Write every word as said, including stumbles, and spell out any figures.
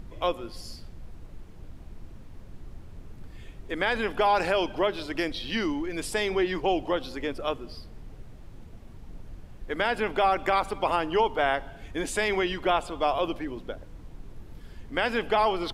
others. Imagine if God held grudges against you in the same way you hold grudges against others. Imagine if God gossiped behind your back in the same way you gossip about other people's back. Imagine if God was as